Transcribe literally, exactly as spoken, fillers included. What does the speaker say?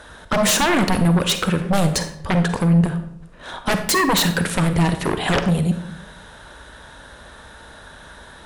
I'm sorry I don't know what she could have meant, pondered Clorinda. I do wish I could find out if it would help me any.